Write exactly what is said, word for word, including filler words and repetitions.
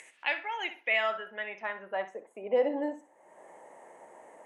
I've probably failed as many times as I've succeeded in this